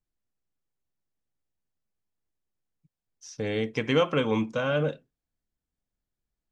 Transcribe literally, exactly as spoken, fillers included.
Sí, que te iba a preguntar,